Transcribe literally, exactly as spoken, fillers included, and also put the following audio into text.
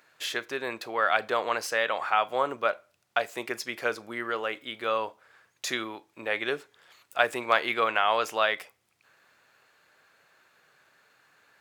shifted into where I don't want to say I don't have one, but I think it's because we relate ego to negative. I think my ego now is like,